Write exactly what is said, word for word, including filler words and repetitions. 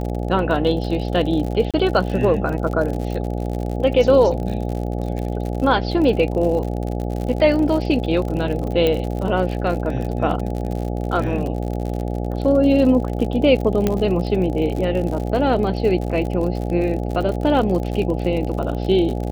ガンガン練習したりですればすごいお金かかるんですよ。だけど、ね、まあ趣味でこう絶対運動神経良くなるので、バランス感覚とか、あのそういう目的で子供でも趣味でやるんだったら、まあ週いっかい教室とかだったらもう月ごせんえんとかだし、